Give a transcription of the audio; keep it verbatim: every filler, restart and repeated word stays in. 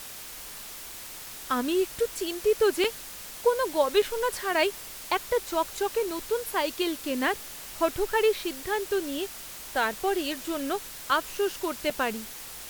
আমি একটু চিন্তিত যে কোনো গবেষণা ছাড়াই একটা চকচকে নতুন সাইকেল কেনার হঠকারি সিদ্ধান্ত নিয়ে তারপর এর জন্য আফসোস করতে পারি।